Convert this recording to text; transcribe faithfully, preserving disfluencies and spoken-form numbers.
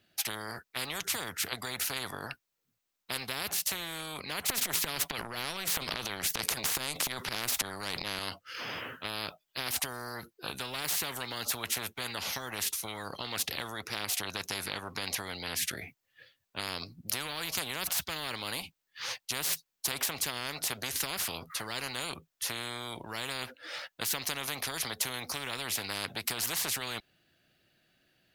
and your church a great favor, and that's to not just yourself, but rally some others that can thank your pastor right now uh, after the last several months, which has been the hardest for almost every pastor that they've ever been through in ministry. Um, do all you can. You don't have to spend a lot of money. Just take some time to be thoughtful, to write a note, to write a, a something of encouragement, to include others in that, because this is really